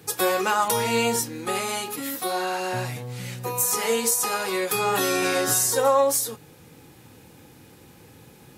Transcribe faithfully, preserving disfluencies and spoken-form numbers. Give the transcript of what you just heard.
Spread my wings and make me fly. The taste of your honey is so sweet.